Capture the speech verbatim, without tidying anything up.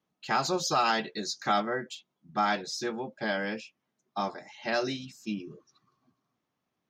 Castleside is covered by the civil parish of Hellifield.